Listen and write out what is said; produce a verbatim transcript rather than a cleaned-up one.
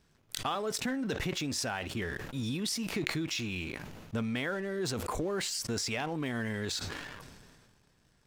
Uh, let's turn to the pitching side here. Yusei Kikuchi, the Mariners, of course, the Seattle Mariners,